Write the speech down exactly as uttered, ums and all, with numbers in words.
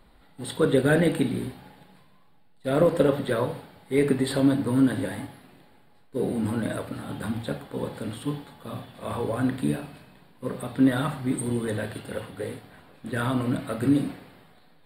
उसको जगाने के लिए चारों तरफ जाओ, एक दिशा में दो न जाएं। तो उन्होंने अपना धमचक पवतन सुत का आह्वान किया और अपने आप भी उरुवेला की तरफ गए, जहाँ उन्होंने अग्नि